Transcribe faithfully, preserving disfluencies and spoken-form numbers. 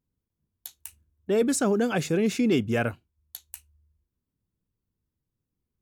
Ɗaya bisa huɗun ashirin shi ne biyar.